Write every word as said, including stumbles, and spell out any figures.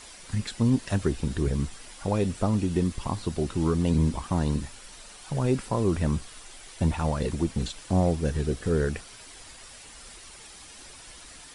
I explained everything to him, how I had found it impossible to remain behind, how I had followed him, and how I had witnessed all that had occurred.